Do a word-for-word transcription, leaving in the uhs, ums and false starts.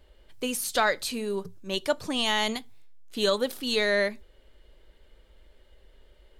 they start to make a plan, feel the fear,